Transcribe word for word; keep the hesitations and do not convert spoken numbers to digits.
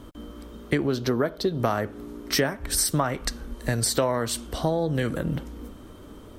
It was directed by Jack Smite and stars Paul Newman.